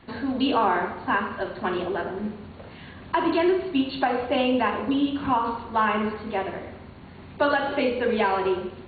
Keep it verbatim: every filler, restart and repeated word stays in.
Who we are, class of twenty eleven. I began the speech by saying that we crossed lines together. But let's face the reality.